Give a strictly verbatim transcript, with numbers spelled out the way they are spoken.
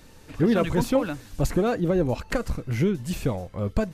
Et oui, la pression, parce que là, il va y avoir quatre jeux différents. Euh, pas